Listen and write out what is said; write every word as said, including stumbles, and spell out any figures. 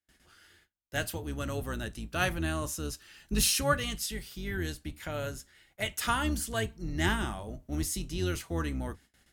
That's what we went over in that deep dive analysis. And the short answer here is because at times like now, when we see dealers hoarding more,